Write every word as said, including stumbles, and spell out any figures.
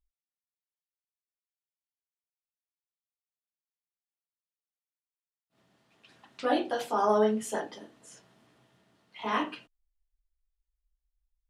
Write the following sentence. Pack